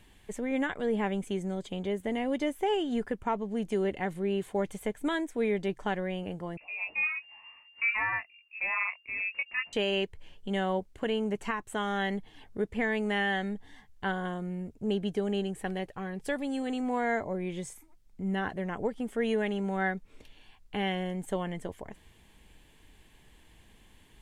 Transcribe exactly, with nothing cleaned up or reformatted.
So where you're not really having seasonal changes, then I would just say you could probably do it every four to six months where you're decluttering and going shape, you know, putting the taps on, repairing them, um, maybe donating some that aren't serving you anymore, or you're just not, they're not working for you anymore, and so on and so forth.